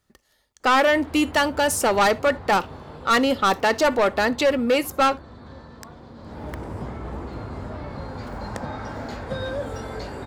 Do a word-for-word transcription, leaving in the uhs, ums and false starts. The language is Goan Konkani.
कारण ती तांकां सवाय पडटा आनी हाताच्या बोटांचेर मेजपाक